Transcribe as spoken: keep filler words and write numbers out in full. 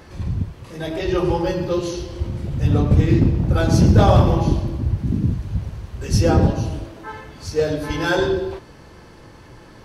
en aquellos momentos en los que transitábamos, deseamos, sea el final